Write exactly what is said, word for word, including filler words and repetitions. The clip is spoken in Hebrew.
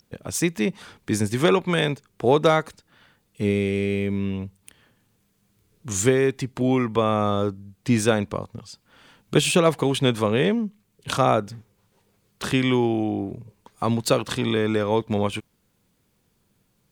עשיתי, Business Development, Product, וטיפול ב-Design Partners. באיזשהו שלב קרו שני דברים, אחד, התחילו, המוצר התחיל להיראות כמו משהו,